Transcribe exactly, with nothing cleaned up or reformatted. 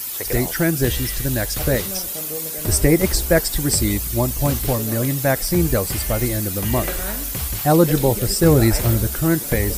state transitions to the next phase. The state expects to receive one point four million vaccine doses by the end of the month. Eligible facilities under the current phase